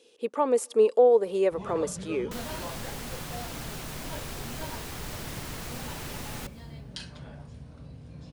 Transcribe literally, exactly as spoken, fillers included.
He promised me all that he ever promised you.